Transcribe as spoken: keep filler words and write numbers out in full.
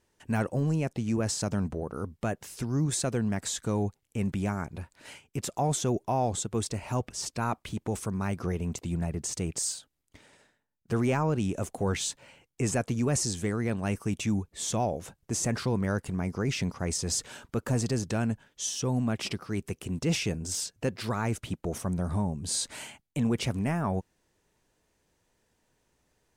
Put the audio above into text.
not only at the U S southern border, but through southern Mexico and beyond. It's also all supposed to help stop people from migrating to the United States. The reality, of course, is that the U S is very unlikely to solve the Central American migration crisis because it has done so much to create the conditions that drive people from their homes, and which have now